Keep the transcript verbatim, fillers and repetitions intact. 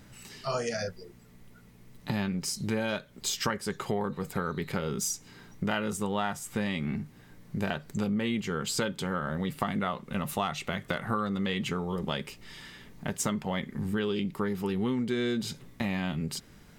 Oh, yeah, I believe. And that strikes a chord with her because that is the last thing that the Major said to her. And we find out in a flashback that her and the Major were, like, at some point really gravely wounded. And